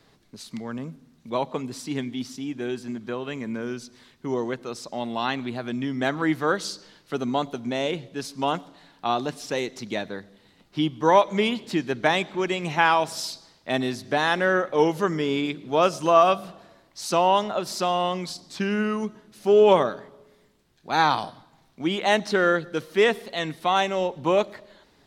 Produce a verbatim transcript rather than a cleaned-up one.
this morning. Welcome to C M B C, those in the building and those who are with us online. We have a new memory verse for the month of May this month. Uh, let's say it together. He brought me to the banqueting house, and his banner over me was love. Song of Songs two four. Wow. We enter the fifth and final book